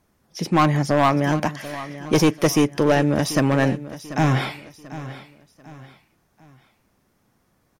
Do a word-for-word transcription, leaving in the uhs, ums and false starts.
Siis mä oon ihan samaa mieltä. Ja sitten siitä tulee myös semmoinen... Äh,